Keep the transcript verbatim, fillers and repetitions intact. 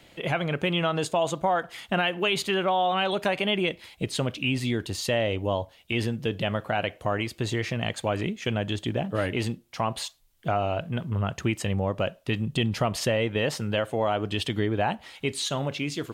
having an opinion on this falls apart and I wasted it all and I look like an idiot. It's so much easier to say, well, isn't the Democratic Party's position X Y Z? Shouldn't I just do that? Right. Isn't Trump's, uh, no, not tweets anymore, but didn't didn't Trump say this and therefore I would just agree with that? It's so much easier for